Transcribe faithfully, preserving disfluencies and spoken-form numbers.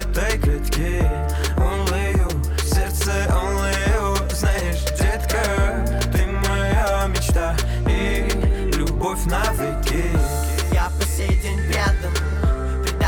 той квитки. Only you, сердце only you. Знаешь, детка, ты моя мечта и любовь навеки. Я по сей день рядом.